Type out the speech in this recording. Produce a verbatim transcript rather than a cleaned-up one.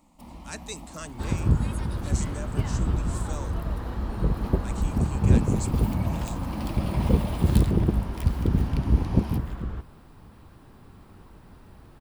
I think Kanye has never truly felt like he, he got his purpose.